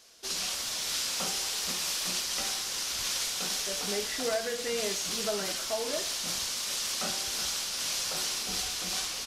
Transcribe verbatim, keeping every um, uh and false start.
Just make sure everything is evenly coated.